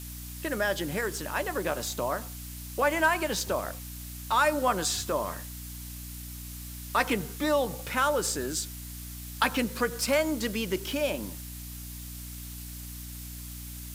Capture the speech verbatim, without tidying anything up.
You can imagine Herod said, I never got a star. Why didn't I get a star? I want a star. I can build palaces. I can pretend to be the king.